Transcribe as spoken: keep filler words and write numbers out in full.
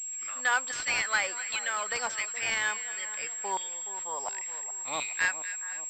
No, I'm just saying, like, you know, they gonna say Pam and then pay full, full life. Oh, I, I,